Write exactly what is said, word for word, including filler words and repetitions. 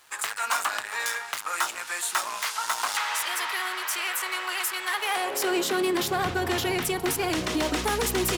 Где-то на заре, твоих не песню. Все закрыла ни птицы, ни мысли навек. Все еще не нашла, покажи, где твой свет. Я пыталась найти